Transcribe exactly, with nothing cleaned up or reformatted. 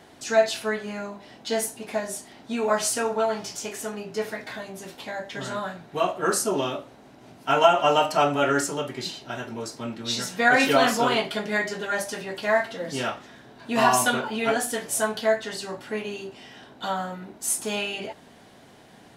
stretch for you just because you are so willing to take so many different kinds of characters right. on. Well, Ursula, I love, I love talking about Ursula because she, I had the most fun doing She's her. She's very she flamboyant also, compared to the rest of your characters. Yeah. You have um, some, you I, listed some characters who are pretty um, staid.